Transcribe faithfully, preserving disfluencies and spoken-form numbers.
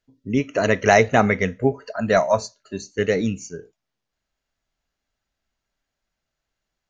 Liegt an der gleichnamigen Bucht an der Ostküste der Insel.